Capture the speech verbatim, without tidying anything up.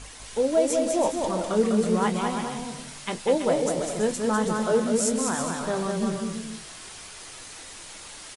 always himself on Odin's right hand, and always the first light of Odin's smile fell on him.